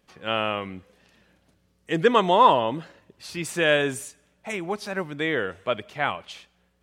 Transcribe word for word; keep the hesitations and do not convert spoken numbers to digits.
Um, and then my mom, she says, hey, what's that over there by the couch?